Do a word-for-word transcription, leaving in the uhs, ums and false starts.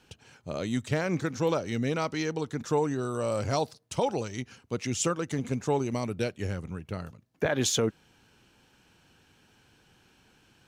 Uh, you can control that. You may not be able to control your uh, health totally, but you certainly can control the amount of debt you have in retirement. That is so